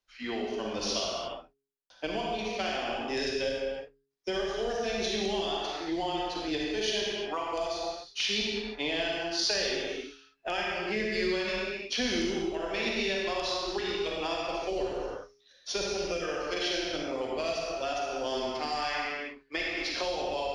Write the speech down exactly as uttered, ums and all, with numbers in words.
fuel from the sun. And what we found is that there are four things you want. You want it to be efficient, robust, cheap, and safe. And I can give you any two, or maybe at most three, but not the fourth. Systems that are efficient and robust, that last a long time, make these cobalt